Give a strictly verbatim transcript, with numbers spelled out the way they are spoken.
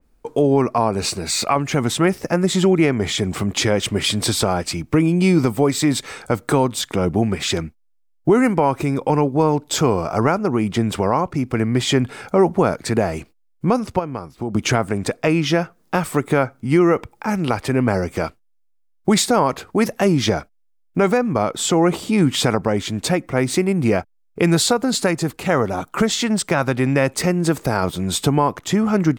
All our listeners, I'm Trevor Smith, and this is Audio Mission from Church Mission Society, bringing you the voices of God's global mission. We're embarking on a world tour around the regions where our people in mission are at work today. Month by month, we'll be travelling to Asia, Africa, Europe, and Latin America. We start with Asia. November saw a huge celebration take place in India. In the southern state of Kerala, Christians gathered in their tens of thousands to mark two hundred